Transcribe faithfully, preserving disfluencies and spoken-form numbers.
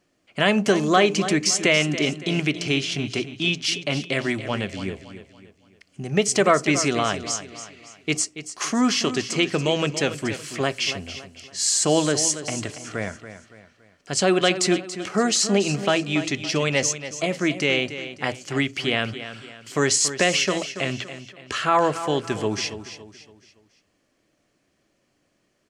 And I'm delighted to extend an invitation to each and every one of you. In the midst of our busy lives, it's crucial to take a moment of reflection, solace, and of prayer. That's why I would like to personally invite you to join us every day at three p m for a special and powerful devotion.